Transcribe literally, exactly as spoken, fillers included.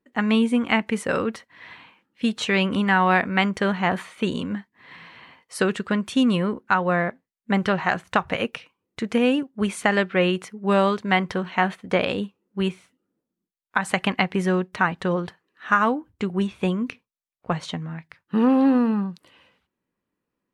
amazing episode featuring in our mental health theme. So to continue our mental health topic, today we celebrate World Mental Health Day with our second episode titled, How Do We Think? Question mark. Mm.